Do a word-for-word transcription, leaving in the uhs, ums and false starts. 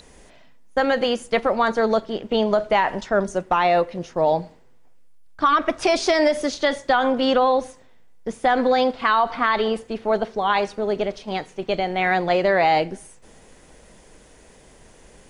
Some of these different ones are looking, being looked at in terms of biocontrol. Competition, this is just dung beetles dissembling cow patties before the flies really get a chance to get in there and lay their eggs.